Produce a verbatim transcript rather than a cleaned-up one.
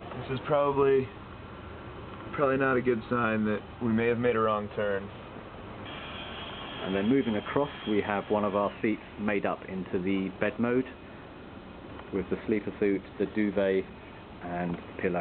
This is probably probably not a good sign that we may have made a wrong turn. And then moving across, we have one of our seats made up into the bed mode with the sleeper suit, the duvet and the pillow.